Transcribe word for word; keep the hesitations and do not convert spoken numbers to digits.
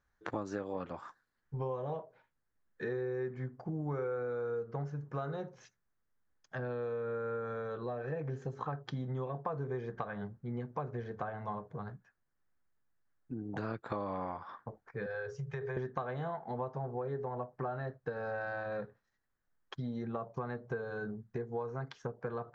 point zéro alors. Voilà. Et du coup, euh, dans cette planète, euh, la règle, ce sera qu'il n'y aura pas de végétariens. Il n'y a pas de végétariens dans la planète. D'accord. Donc, euh, si tu es végétarien, on va t'envoyer dans la planète, euh, qui, la planète, euh, des voisins qui s'appelle la